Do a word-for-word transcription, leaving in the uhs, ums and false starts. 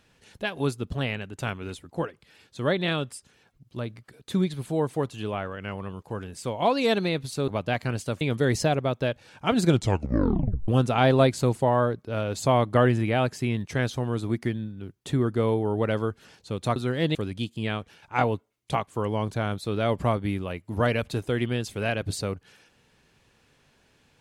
That was the plan at the time of this recording. So right now it's like two weeks before fourth of July right now when I'm recording this. So all the anime episodes about that kind of stuff, I'm very sad about that. I'm just going to talk about ones I like so far. Uh, saw Guardians of the Galaxy and Transformers a week or two ago or whatever. So talk is there any for the geeking out. I will talk for a long time. So that would probably be like right up to thirty minutes for that episode.